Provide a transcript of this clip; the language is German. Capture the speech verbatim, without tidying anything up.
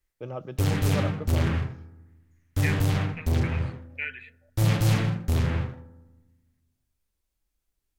Bin halt mit dem Motorrad abgefahren. Ja, ganz genau. Ehrlich.